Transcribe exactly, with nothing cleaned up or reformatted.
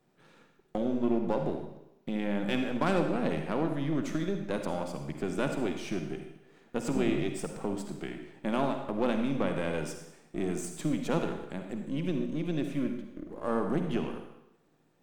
own little bubble. And, and and by the way, however you were treated, that's awesome, because that's the way it should be. That's the way it's supposed to be. And all, what I mean by that is is to each other. And, and even even if you are a regular,